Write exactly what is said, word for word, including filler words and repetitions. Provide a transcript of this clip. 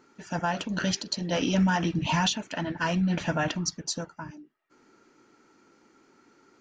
Die Verwaltung richtete in der ehemaligen Herrschaft einen eigenen Verwaltungsbezirk ein.